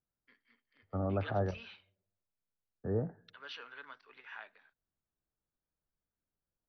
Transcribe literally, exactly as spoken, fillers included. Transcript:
انا اقول لك حاجه. دلوقتي ايه؟ يا باشا من غير ما تقولي حاجة،